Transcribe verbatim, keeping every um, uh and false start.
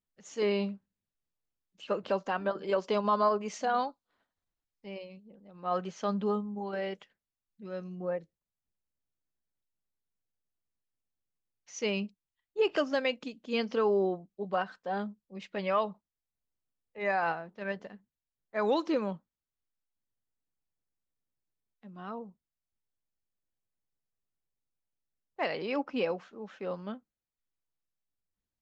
Sim, que ele, que ele, tá, mal- ele tem uma maldição. Sim, ele é uma maldição do amor. Do amor. Sim. E aquele também que, que entra o, o Bartan, o espanhol? É, também tá. É o último? É mau? Espera aí, o que é o, o filme?